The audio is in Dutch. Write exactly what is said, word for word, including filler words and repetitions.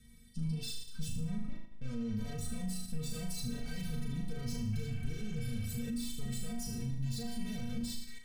Die is gesproken. Uh, de oostkant van de stad. Nee, eigenlijk liep er zo'n deurige grens door de stad. Die zag je nergens.